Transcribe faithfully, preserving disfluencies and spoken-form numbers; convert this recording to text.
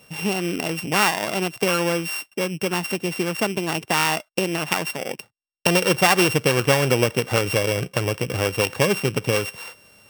him as well, and if there was a domestic issue or something like that in their household. And it's obvious that they were going to look at Jose and, and look at Jose closely because